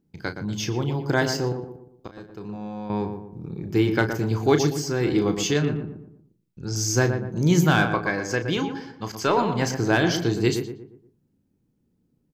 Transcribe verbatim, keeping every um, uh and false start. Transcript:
никак ничего не украсил, поэтому да и как-то не хочется, и вообще за... не знаю, пока я забил, но в целом мне сказали, что здесь